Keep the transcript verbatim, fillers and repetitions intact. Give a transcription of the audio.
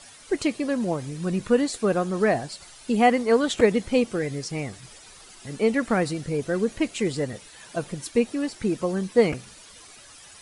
particular morning, when he put his foot on the rest, he had an illustrated paper in his hand, an enterprising paper with pictures in it of conspicuous people and things.